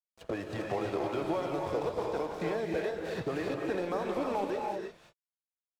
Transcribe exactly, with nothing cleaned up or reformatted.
Dispositif pour les deux voies, notre reporter auxiliaire est allé dans les rues de Télémain, vous demander